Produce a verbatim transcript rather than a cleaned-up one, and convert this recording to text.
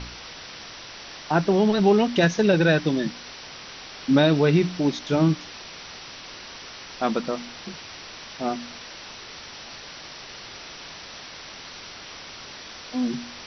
हाँ तो वो मैं बोल रहा हूँ कैसे लग रहा है तुम्हें, मैं वही पूछ रहा हूँ। हाँ बताओ। हाँ। हम्म।